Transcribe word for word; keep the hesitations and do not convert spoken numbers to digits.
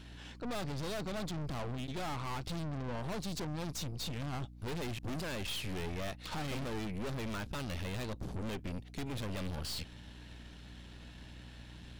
咁啊，其實咧講翻轉頭，而家係夏天嘅喎，開始種咗潛潛啊！佢係本身係樹嚟嘅，咁佢如果佢買翻嚟係喺個盤裏邊，基本上任何時